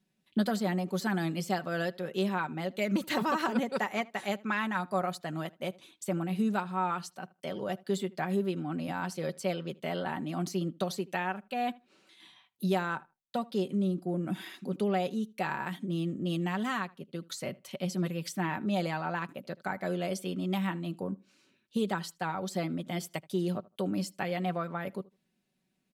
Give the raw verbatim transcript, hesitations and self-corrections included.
No tosiaan niin kuin sanoin, niin siellä voi löytyä ihan melkein mitä vaan, että, että, että mä aina olen korostanut, että, että semmoinen hyvä haastattelu, että kysytään hyvin monia asioita, selvitellään, niin on siinä tosi tärkeä. Ja toki niin kun, kun tulee ikää, niin, niin nämä lääkitykset, esimerkiksi nämä mielialalääkkeet, jotka on aika yleisiä, niin nehän niin kun hidastaa useimmiten sitä kiihottumista ja ne voi vaikuttaa